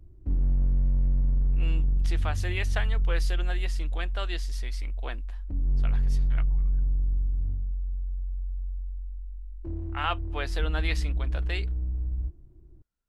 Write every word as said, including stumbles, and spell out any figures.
Mm, si fue hace diez años, puede ser una diez cincuenta o dieciséis cincuenta. Son las que se me ocurren. Ah, puede ser una diez cincuenta Ti.